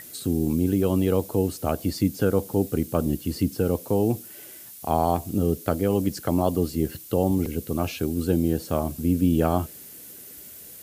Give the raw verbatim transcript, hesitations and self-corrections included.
sú milióny rokov, státisíce rokov, prípadne tisíce rokov. A tá geologická mladosť je v tom, že to naše územie sa vyvíja